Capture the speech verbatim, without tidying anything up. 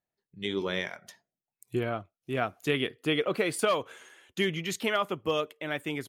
new land. Yeah. Yeah. Dig it. Dig it. Okay. So dude, you just came out with a book and I think it's